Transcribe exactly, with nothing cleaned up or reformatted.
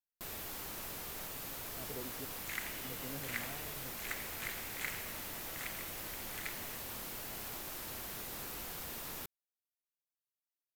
Ah, pero ¿no tienes hermanos?